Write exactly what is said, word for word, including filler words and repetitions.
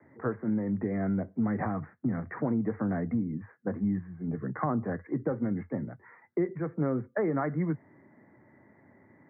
person named Dan that might have, you know, twenty different I Ds that he uses in different contexts. It doesn't understand that. It just knows, hey, an I D was